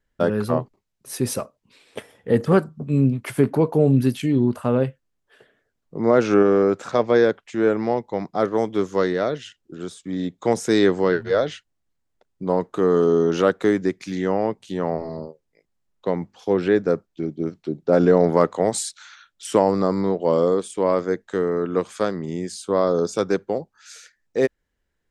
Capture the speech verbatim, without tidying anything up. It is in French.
t'as D'accord. raison. C'est ça. Et toi, mm, tu fais quoi comme études ou travail? Moi, je travaille actuellement comme agent de voyage. Je suis conseiller voyage. Donc, euh, j'accueille des clients qui ont comme projet d'a- de- de- de- d'aller en vacances, soit en amoureux, soit avec euh, leur famille, soit euh, ça dépend.